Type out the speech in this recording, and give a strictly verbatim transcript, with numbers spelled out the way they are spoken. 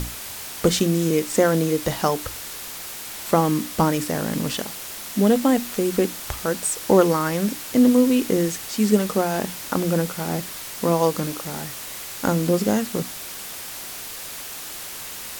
but she needed, Sarah needed the help from Bonnie, Sarah, and Rochelle. One of my favorite parts or lines in the movie is, she's gonna cry, I'm gonna cry, we're all gonna cry. Um, those guys were